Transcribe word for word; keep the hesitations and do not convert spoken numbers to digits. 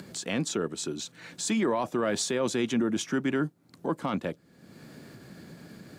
and services, see your authorized sales agent or distributor, or contact